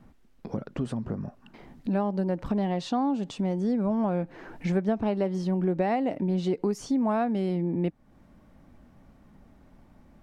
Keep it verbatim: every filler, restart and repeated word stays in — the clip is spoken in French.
Voilà, tout simplement. Lors de notre premier échange, tu m'as dit, bon, euh, je veux bien parler de la vision globale, mais j'ai aussi, moi, mes, mes